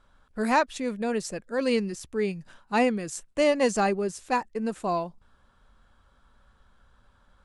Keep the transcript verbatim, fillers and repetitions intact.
Perhaps you have noticed that early in the spring I am as thin as I was fat in the fall.